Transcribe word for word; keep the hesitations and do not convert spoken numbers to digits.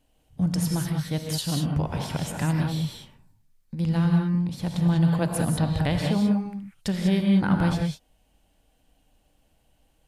Und das mache ich jetzt schon, boah, ich weiß gar nicht, wie lange. Ich hatte mal eine kurze Unterbrechung drin, aber ich